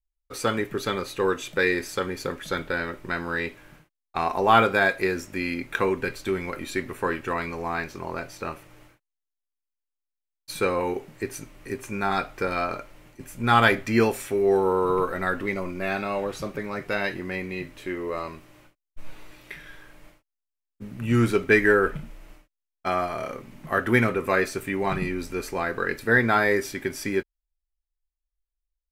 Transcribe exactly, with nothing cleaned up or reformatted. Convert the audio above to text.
seventy percent of storage space, seventy-seven percent dynamic memory. Uh, a lot of that is the code that's doing what you see before you're drawing the lines and all that stuff. So it's it's not uh, it's not ideal for an Arduino Nano or something like that. You may need to um, use a bigger uh, Arduino device if you want to use this library. It's very nice. You can see it